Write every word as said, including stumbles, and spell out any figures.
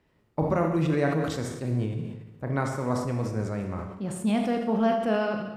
opravdu žili jako křesťani, tak nás to vlastně moc nezajímá. Jasně, to je pohled